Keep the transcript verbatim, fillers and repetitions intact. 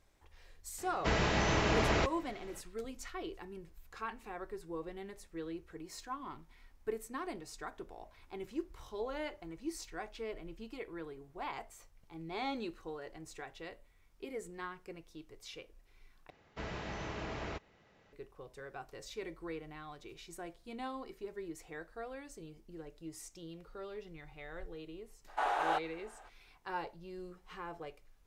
So it's woven and it's really tight. I mean, cotton fabric is woven and it's really pretty strong, but it's not indestructible. And if you pull it and if you stretch it and if you get it really wet and then you pull it and stretch it, it is not going to keep its shape. Good quilter about this. She had a great analogy. She's like, you know, if you ever use hair curlers and you, you like use steam curlers in your hair, ladies, ladies, uh, you have like